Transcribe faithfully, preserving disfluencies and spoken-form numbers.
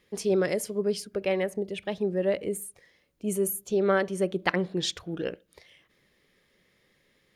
Thema ist, worüber ich super gerne jetzt mit dir sprechen würde, ist dieses Thema, dieser Gedankenstrudel.